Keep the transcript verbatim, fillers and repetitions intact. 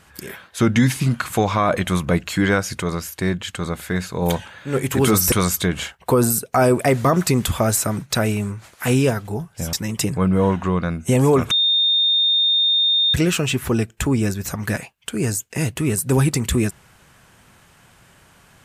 Yeah. So do you think for her it was by curious, it was a stage, it was a face, or no, it was, it was, a, st- it was a stage? Because I, I bumped into her sometime a year ago, yeah. nineteen. When we were all grown and yeah, we all relationship for like two years with some guy. Two years, eh, two years. They were hitting two years.